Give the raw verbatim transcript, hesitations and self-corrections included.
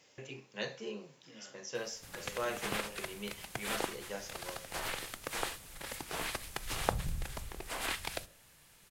Nothing. Expenses. That's why you know the limit. You must be adjustable.